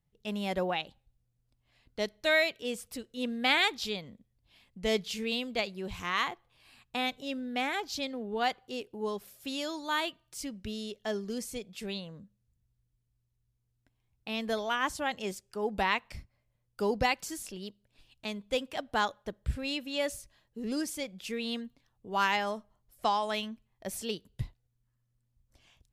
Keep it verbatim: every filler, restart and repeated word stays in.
any other way. The third is to imagine the dream that you had and imagine what it will feel like to be a lucid dream. And the last one is go back, go back to sleep and think about the previous lucid dream while falling asleep.